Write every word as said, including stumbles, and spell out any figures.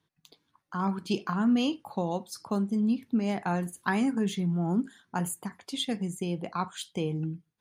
Auch die Armeekorps konnten nicht mehr als ein Regiment als taktische Reserve aufstellen.